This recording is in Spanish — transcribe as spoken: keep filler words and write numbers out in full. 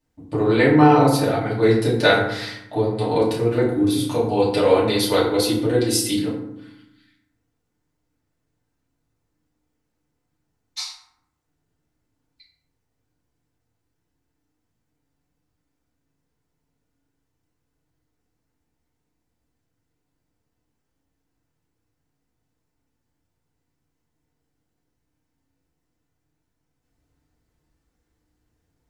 problema, o sea, mejor intentar con otros recursos como drones o algo así por el estilo.